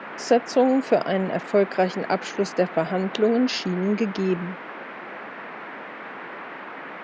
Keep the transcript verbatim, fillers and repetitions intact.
Setzungen für einen erfolgreichen Abschluss der Verhandlungen schienen gegeben.